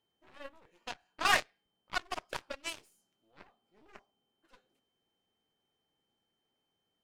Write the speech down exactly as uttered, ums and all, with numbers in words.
Hey! I'm not Japanese! What? You're not?